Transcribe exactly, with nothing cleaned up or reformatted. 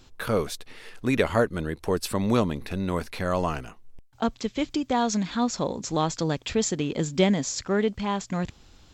coast. Lita Hartman reports from Wilmington, North Carolina. Up to fifty thousand households lost electricity as Dennis skirted past North